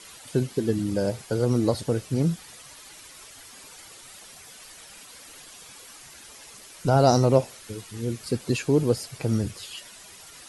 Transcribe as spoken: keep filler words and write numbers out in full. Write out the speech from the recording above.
فلفل الحزام الأصفر اتنين. لا لا، أنا رحت فضلت ست شهور بس مكملتش.